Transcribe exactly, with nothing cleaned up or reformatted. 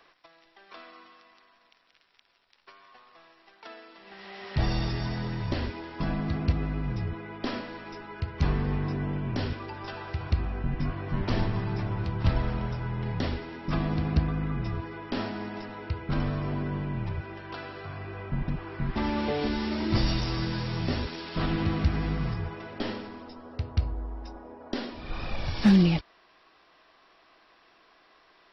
Only a